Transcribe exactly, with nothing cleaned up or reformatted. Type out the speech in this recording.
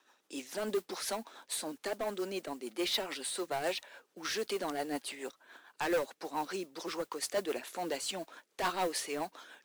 et vingt-deux pour cent sont abandonnés dans des décharges sauvages ou jetés dans la nature. Alors, pour Henri Bourgeois-Costa de la fondation Tara Océan,